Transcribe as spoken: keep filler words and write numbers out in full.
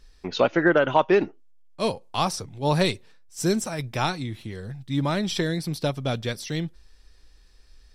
So I figured I'd hop in. Oh, awesome. Well, hey, since I got you here, do you mind sharing some stuff about Jetstream?